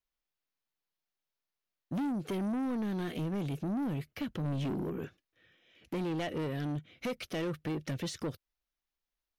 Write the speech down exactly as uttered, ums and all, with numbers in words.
Vintermånaderna är väldigt mörka på Muir, den lilla ön högt där uppe utanför Skott.